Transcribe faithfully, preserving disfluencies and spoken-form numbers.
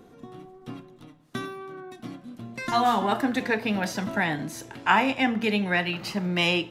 Hello, welcome to Cooking with Some Friends. I am getting ready to make